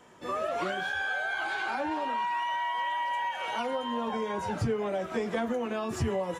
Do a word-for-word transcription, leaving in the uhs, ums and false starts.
Which I want to I want to know the answer to, and I think everyone else here wants